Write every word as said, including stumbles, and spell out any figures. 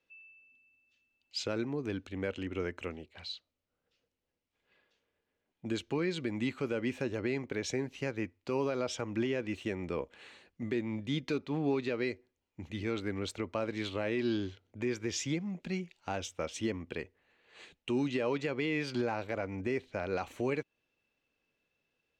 Salmo del primer libro de Crónicas. Después bendijo David a Yahvé en presencia de toda la asamblea, diciendo: Bendito tú, oh Yahvé, Dios de nuestro Padre Israel, desde siempre hasta siempre. Tuya, oh Yahvé, es la grandeza, la fuerza